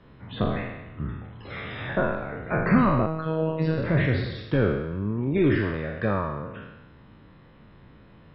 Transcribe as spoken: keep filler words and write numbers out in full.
Sorry. Uh, a carbuncle is a precious stone, usually a god.